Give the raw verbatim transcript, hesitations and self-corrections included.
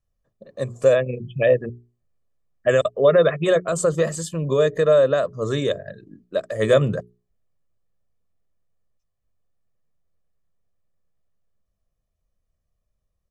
انت يعني مش عارف. انا وانا بحكي لك اصلا في احساس من جوايا كده، لا فظيع. لا هي جامده.